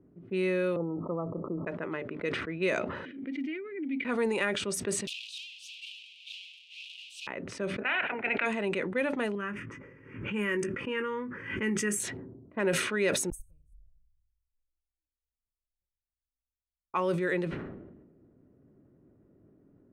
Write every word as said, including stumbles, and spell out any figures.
you, the local preset that might be good for you. But today we're going to be covering the actual specific side. So for that, I'm going to go ahead and get rid of my left hand panel and just kind of free up some space. All of your individual